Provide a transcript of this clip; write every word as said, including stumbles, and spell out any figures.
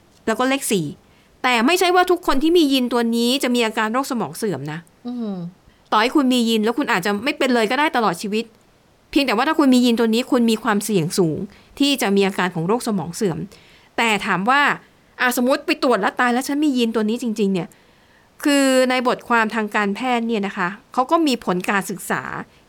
แล้วก็เลขสี่แต่ไม่ใช่ว่าทุกคนที่มียีนตัวนี้จะมีอาการโรคสมองเสื่อมนะต่อให้คุณมียีนแล้วคุณอาจจะไม่เป็นเลยก็ได้ตลอดชีวิตเพียงแต่ว่าถ้าคุณมียีนตัวนี้คุณมีความเสี่ยงสูงที่จะมีอาการของโรคสมองเสื่อมแต่ถามว่าอ่ะสมมติไปตรวจแล้วตายแล้วฉันมียีนตัวนี้จริงๆเนี่ยคือในบทความทางการแพทย์เนี่ยนะคะเขาก็มีผลการศึกษา